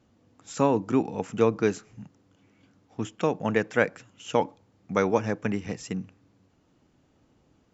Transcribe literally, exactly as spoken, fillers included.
saw a group of joggers who stopped on their tracks shocked by what happened they had seen